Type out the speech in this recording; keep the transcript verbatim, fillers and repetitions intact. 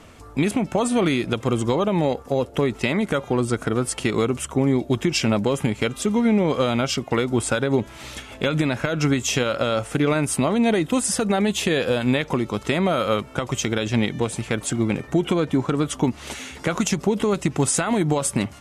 Mi smo pozvali da porazgovaramo o toj temi kako ulazak Hrvatske u Europsku uniju utiče na Bosnu i Hercegovinu, našeg kolegu u Sarajevu Eldina Hadžovića, freelance novinara, i tu se sad nameće nekoliko tema: kako će građani Bosne i Hercegovine putovati u Hrvatsku, kako će putovati po samoj Bosni